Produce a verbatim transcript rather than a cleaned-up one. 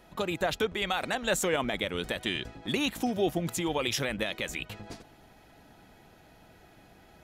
A karítás többé már nem lesz olyan megerőltető. Légfúvó funkcióval is rendelkezik.